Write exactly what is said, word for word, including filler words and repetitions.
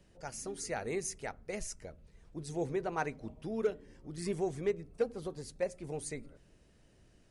A vocação cearense, que é a pesca, o desenvolvimento da maricultura, o desenvolvimento de tantas outras espécies que vão ser